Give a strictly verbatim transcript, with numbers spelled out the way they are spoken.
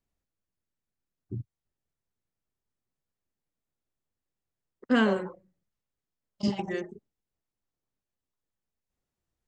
Ah, diga.